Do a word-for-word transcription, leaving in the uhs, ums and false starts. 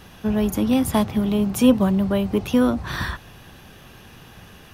रहेछ क्या साथीहरूले जे भन्नुभएको थियो